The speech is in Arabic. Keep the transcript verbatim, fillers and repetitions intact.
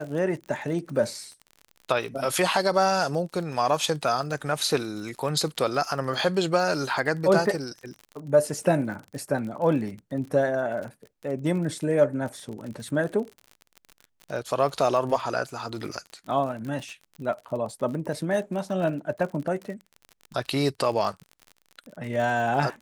غير التحريك بس. طيب في حاجة بقى ممكن معرفش انت عندك نفس الكونسبت ولا لا، انا ما بحبش بقى الحاجات بتاعت قلت ال... ال- بس استنى استنى قول لي انت، ديمون سلاير نفسه انت سمعته؟ اتفرجت على اربع حلقات لحد دلوقتي. اه ماشي، لا خلاص. طب انت سمعت مثلا اتاك اون تايتن؟ اكيد طبعا. ياه،